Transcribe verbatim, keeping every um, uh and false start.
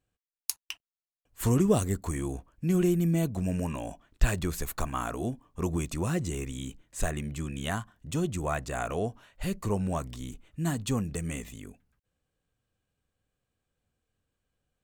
Bũrũri wa Gĩkũyũ nĩ ũrĩ anime ngumo mũno ta Joseph Kamaru, Rũgwĩti wa Njeri, Salim Junior, George Wanjaro, Hekro Mwangi na John De Mathew.